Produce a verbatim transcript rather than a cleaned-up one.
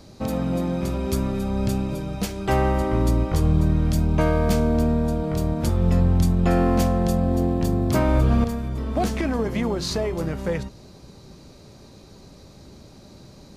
What can a reviewer say when they're faced